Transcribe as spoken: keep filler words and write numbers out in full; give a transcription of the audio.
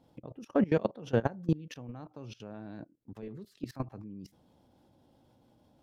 Otóż chodzi o to, że radni liczą na to, że wojewódzki sąd administracyjny